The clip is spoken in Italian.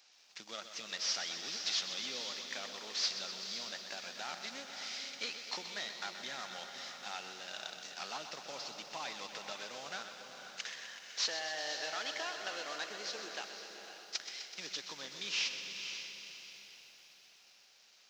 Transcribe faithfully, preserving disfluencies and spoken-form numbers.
Figurazione sei uno, ci sono io, Riccardo Rossi dall'Unione Terre d'Ardine, e con me abbiamo al, all'altro posto di pilot da Verona c'è Veronica da Verona che vi saluta. Invece come Mish